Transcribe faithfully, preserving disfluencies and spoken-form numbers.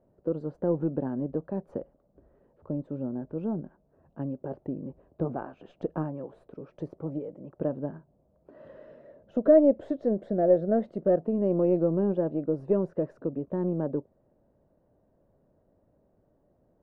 Aktor został wybrany do K C. W końcu żona to żona, a nie partyjny towarzysz, czy anioł stróż, czy spowiednik, prawda? Szukanie przyczyn przynależności partyjnej mojego męża w jego związkach z kobietami ma do